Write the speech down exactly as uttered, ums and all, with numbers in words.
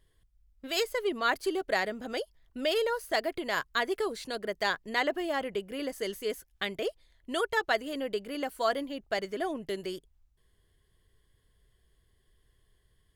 వేసవి మార్చిలో ప్రారంభమై, మేలో సగటున అధిక ఉష్ణోగ్రత నలభై ఆరు డిగ్రీల సెల్సియస్ అంటే నూట పదిహేను డిగ్రీల ఫారెన్హీట్ పరిధిలో ఉంటుంది.